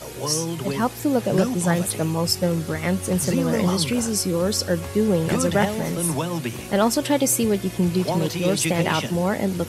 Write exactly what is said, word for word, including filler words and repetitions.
It helps to look at what designs the most known brands in similar industries as yours are doing as a reference, and also try to see what you can do to make yours stand out more and look